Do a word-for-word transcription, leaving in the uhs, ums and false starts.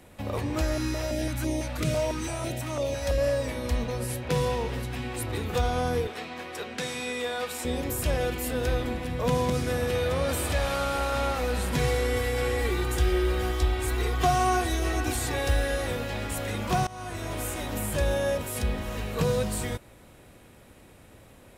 Меду кров'ю твоєю, Господь, співаю тобі я всім серцем, о неосяжний ти, співаю душею, співаю всім серцем, хочу.